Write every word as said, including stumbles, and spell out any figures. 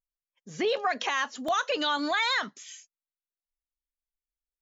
Zebra cats walking on lamps.